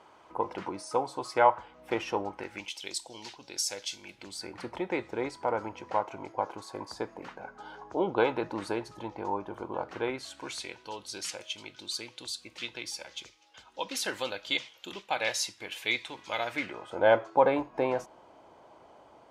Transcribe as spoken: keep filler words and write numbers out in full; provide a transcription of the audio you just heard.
Contribuição social fechou um T vinte e três com lucro de sete mil duzentos e trinta e três para vinte e quatro mil quatrocentos e setenta, um ganho de duzentos e trinta e oito vírgula três por cento ou dezessete mil duzentos e trinta e sete. Observando aqui, tudo parece perfeito, maravilhoso, né? Porém, tem as